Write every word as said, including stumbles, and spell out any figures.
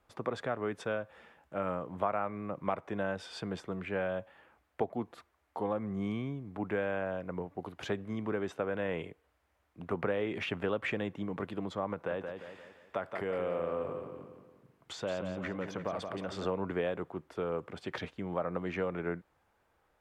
Stoperská dvojice uh, Varane, Martinez si myslím, že pokud kolem ní bude, nebo pokud před ní bude vystavený dobrý, ještě vylepšený tým oproti tomu, co máme teď, tak, tak uh, se můžeme třeba aspoň na sezónu dvě, dokud uh, prostě křehkýmu Varanovi, že jo,